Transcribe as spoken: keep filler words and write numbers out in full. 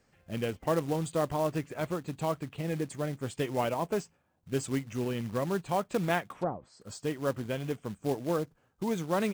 And as part of Lone Star Politics' effort to talk to candidates running for statewide office, this week Julian Grummer talked to Matt Krause, a state representative from Fort Worth, who is running